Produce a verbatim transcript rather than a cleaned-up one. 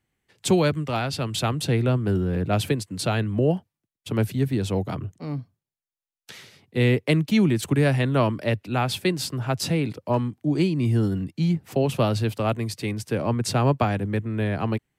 To af dem drejer sig om samtaler med øh, Lars Finstens egen mor, som er fireogfirs år gammel. Mm. Øh, angiveligt skulle det her handle om, at Lars Findsen har talt om uenigheden i Forsvarets Efterretningstjeneste om et samarbejde med den øh, amerikanske